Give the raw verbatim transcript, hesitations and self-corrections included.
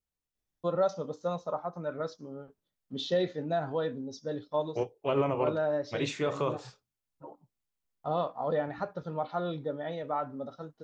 والرسم، بس انا صراحة الرسم مش شايف انها هواية بالنسبة لي خالص، و- ولا انا برضو ولا ماليش شايف فيها انها، خالص. اه او يعني حتى في المرحلة الجامعية بعد ما دخلت